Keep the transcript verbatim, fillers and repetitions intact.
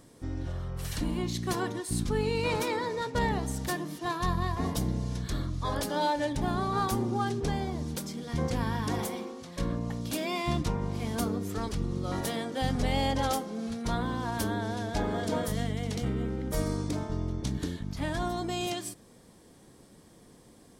Fish gotta swim, the birds gotta fly. I gotta love one man till I die. I can't help from loving that man of mine. Tell me it's